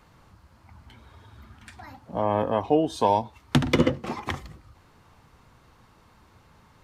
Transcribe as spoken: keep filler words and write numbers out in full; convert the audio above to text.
uh, a hole saw.